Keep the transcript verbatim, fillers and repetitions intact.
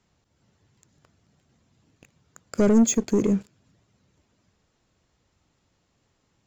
карен четыре